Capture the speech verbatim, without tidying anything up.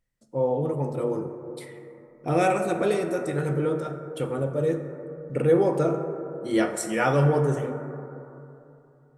o uno contra uno. Agarras la paleta, tiras la pelota, chocas la pared, rebota y ya, si da dos botes en